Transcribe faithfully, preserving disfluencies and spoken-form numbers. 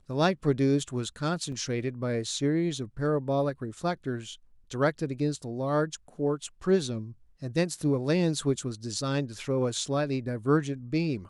The light produced was concentrated by a series of parabolic reflectors directed against a large quartz prism and thence through a lens which was designed to throw a slightly divergent beam.